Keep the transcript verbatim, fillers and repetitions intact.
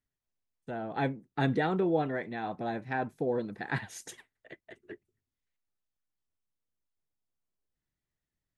So I'm I'm down to one right now, but I've had four in the past.